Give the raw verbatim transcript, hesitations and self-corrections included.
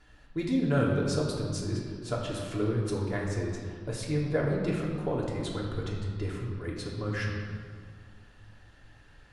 We do know that substances, such as fluids or gases, assume very different qualities when put into different rates of motion.